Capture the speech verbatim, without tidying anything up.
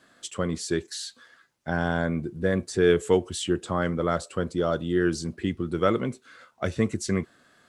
twenty-six, and then to focus your time the last twenty odd years in people development, I think it's an